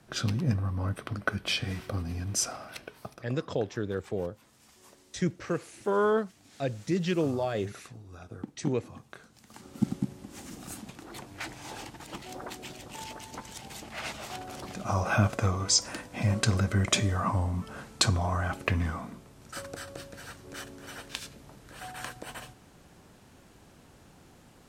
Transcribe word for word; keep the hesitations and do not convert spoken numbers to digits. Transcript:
Actually in remarkably good shape on the inside. And the culture, therefore, to prefer a digital life leather to a book. I'll have those hand delivered to your home tomorrow afternoon.